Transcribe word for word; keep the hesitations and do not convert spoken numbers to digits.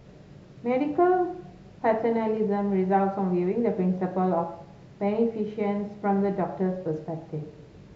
medical paternalism results from viewing the principle of beneficence from the doctor's perspective